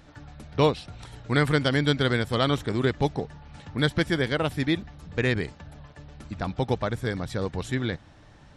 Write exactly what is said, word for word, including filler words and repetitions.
Dos, un enfrentamiento entre venezolanos que dure poco. Una especie de guerra civil breve. Y tampoco parece demasiado posible.